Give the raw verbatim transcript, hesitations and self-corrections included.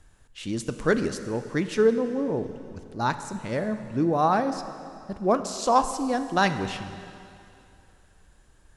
She is the prettiest little creature in the world, with flaxen hair, blue eyes, at once saucy and languishing.